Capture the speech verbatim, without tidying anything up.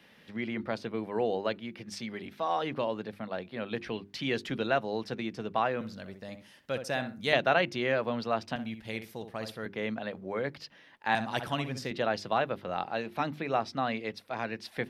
really impressive overall. Like, you can see really far. You've got all the different, like, you know, literal tiers to the level, to the to the biomes and everything. But um, yeah, that idea of when was the last time you paid full price for a game and it worked. Um, I can't even say Jedi Survivor for that. I, thankfully, last night it's had its